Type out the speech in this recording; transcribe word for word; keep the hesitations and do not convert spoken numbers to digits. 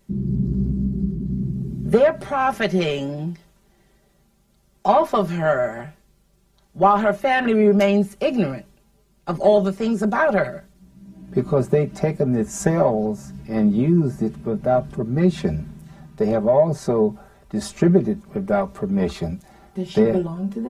They're profiting off of her while her family remains ignorant of all the things about her. Because they've taken the cells and used it without permission. They have also distributed without permission. Does she they, belong to the